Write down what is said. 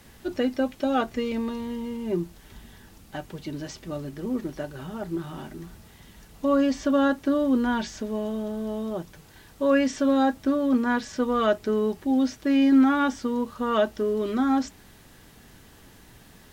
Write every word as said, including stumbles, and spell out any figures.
та й топтатимем. А потім заспівали дружно, так гарно-гарно. Ой, свату наш свату, ой, свату наш свату, пусти нас у хату, нас